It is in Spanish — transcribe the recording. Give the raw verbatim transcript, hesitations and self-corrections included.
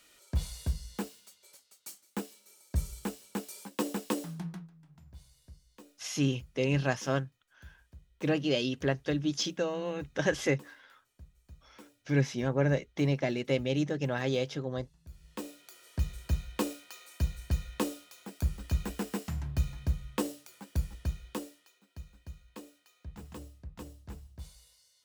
Sí, tenéis razón. Creo que de ahí plantó el bichito, entonces. Pero sí, me acuerdo, tiene caleta de mérito que nos haya hecho como en-